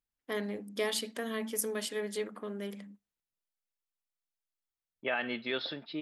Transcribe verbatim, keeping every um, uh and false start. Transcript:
Yani gerçekten herkesin başarabileceği bir konu değil. Yani diyorsun ki